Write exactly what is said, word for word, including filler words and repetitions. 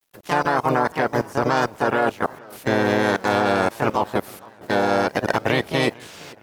كان هناك من زمان تراجع في في الموقف الأمريكي